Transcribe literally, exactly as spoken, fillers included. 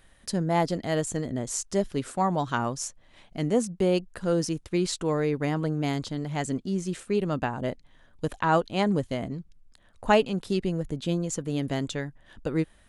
To imagine Edison in a stiffly formal house, and this big, cozy, three-story, rambling mansion has an easy freedom about it, without and within, quite in keeping with the genius of the inventor, but re